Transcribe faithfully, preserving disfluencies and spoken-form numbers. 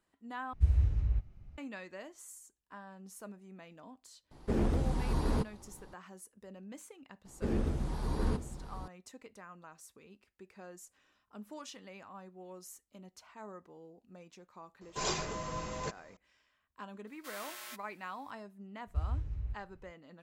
Now, you may know this, and some of you may not, or maybe you noticed that there has been a missing episode. I took it down last week because, unfortunately, I was in a terrible major car collision a week ago. And I'm going to be real, right now, I have never, ever been in a